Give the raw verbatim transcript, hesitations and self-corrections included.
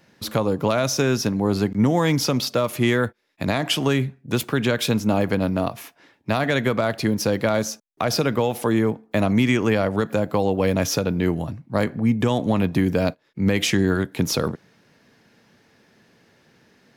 color glasses and was ignoring some stuff here. And actually, this projection's not even enough. Now I got to go back to you and say, guys, I set a goal for you and immediately I ripped that goal away and I set a new one, right? We don't want to do that. Make sure you're conservative.